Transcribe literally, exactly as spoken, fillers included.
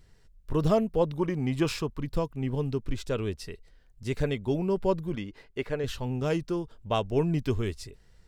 প্রধান পদগুলির নিজস্ব পৃথক নিবন্ধ পৃষ্ঠা রয়েছে, যেখানে গৌণ পদগুলি এখানে সংজ্ঞায়িত বা বর্ণিত হয়েছে।